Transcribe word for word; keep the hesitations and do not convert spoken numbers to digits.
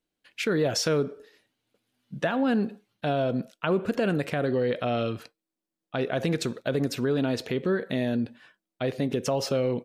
Sure. Yeah. So that one, um, I would put that in the category of, I, I think it's a, I think it's a really nice paper, and I think it's also